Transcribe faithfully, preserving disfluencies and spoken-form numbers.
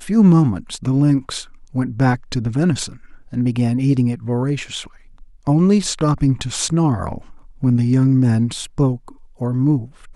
few moments the lynx went back to the venison and began eating it voraciously, only stopping to snarl when the young men spoke or moved.